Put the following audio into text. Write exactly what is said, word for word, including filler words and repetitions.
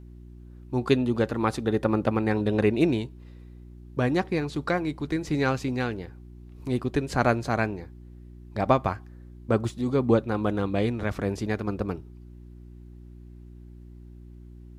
mungkin juga termasuk dari teman-teman yang dengerin ini, banyak yang suka ngikutin sinyal-sinyalnya, ngikutin saran-sarannya. Gak apa-apa, bagus juga buat nambah-nambahin referensinya teman-teman.